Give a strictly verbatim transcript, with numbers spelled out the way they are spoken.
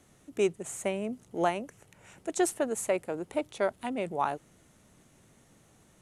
be the same length, but just for the sake of the picture, I made Y.